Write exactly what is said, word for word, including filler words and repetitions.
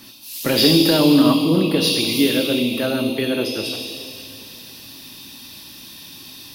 Presenta una única espitllera delimitada amb pedres de sol.